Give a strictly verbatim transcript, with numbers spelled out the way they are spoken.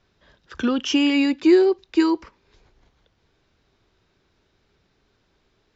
включи ютуб тюб